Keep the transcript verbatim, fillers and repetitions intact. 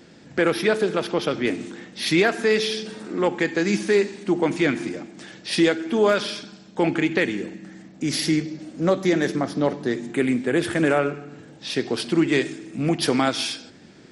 Pero si haces las cosas bien, si haces lo que te dice tu conciencia, si actúas con criterio y si no tienes más norte que el interés general, se construye mucho más